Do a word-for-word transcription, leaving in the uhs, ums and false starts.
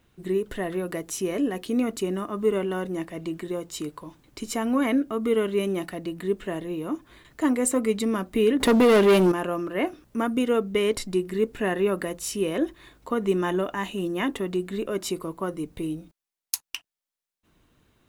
digri prariyo gachiel lakini otieno obiro lor nyaka digri ochiko. Tich Ang'wen obiro rieny nyaka digri prariyo, ka Ngeso gi Jumapil to biro rieny maromre, mabiro bet digri prariyo gachiel kodhi malo ahinya to digri ochiko kodhi piny.